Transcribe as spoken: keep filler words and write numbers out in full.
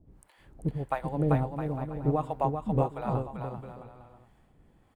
กูโทรไปเขาก็ไม่ไปเขาก็ไม่ไปกูว่าเขาบล็อกว่าเขาบล็อกแล้ว